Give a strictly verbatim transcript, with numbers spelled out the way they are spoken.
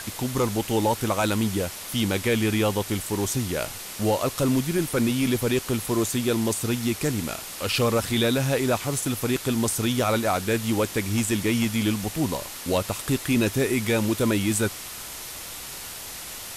كبرى البطولات العالمية في مجال رياضة الفروسية. وألقى المدير الفني لفريق الفروسية المصري كلمة أشار خلالها إلى حرص الفريق المصري على الإعداد والتجهيز الجيد للبطولة وتحقيق نتائج متميزة